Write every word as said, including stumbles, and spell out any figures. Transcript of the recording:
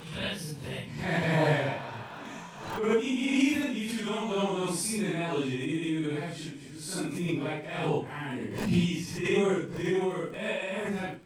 Present-day. But even if you don't, don't, don't see the analogy, you have to do something like Apple. They were, they were, every time